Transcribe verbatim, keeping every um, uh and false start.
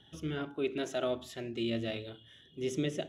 उसमें आपको इतना सारा ऑप्शन दिया जाएगा, जिसमें से